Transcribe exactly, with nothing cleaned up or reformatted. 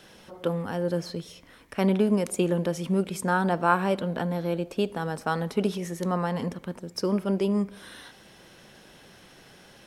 Also, dass ich keine Lügen erzähle und dass ich möglichst nah an der Wahrheit und an der Realität damals war. Und natürlich ist es immer meine Interpretation von Dingen.